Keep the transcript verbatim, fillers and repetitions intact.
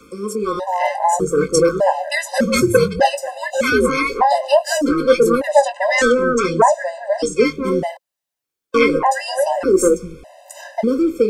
Another thing